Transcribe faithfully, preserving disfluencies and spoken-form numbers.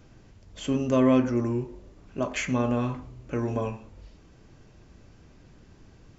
Sundarajulu Lakshmana Perumal